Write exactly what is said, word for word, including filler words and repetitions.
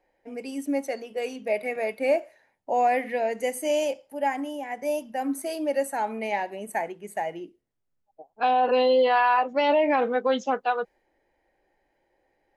Memories में चली गई बैठे बैठे। और अ, जैसे पुरानी यादें एकदम से ही मेरे सामने आ गई सारी की सारी। अरे यार, मेरे घर में कोई छोटा